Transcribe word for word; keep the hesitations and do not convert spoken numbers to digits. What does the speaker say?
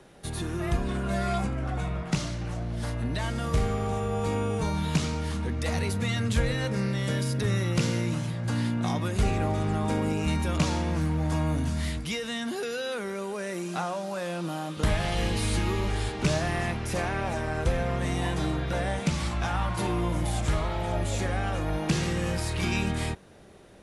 And I know her daddy's been dreading this day. Oh, but he don't know he ain't the only one giving her away. I'll wear my black suit, black tie, out in the back. I'll do a strong shot of whiskey.